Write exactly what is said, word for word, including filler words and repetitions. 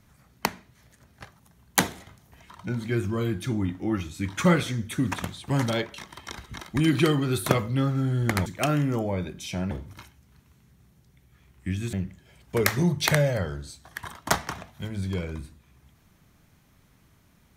This guy's Ratatouille, or just the crashing tootsies. Right back. When you go over this stuff, no, no, no, no. I don't even know why that's shining. Here's this thing. But who cares? There's the guys.